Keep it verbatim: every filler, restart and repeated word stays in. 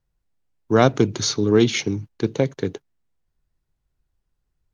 Rapid deceleration detected.